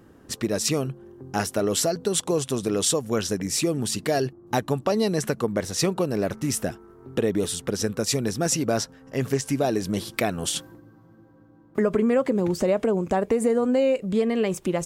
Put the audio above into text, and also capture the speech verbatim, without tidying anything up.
inspiración, hasta los altos costos de los softwares de edición musical acompañan esta conversación con el artista, previo a sus presentaciones masivas en festivales mexicanos. Lo primero que me gustaría preguntarte es de dónde viene la inspiración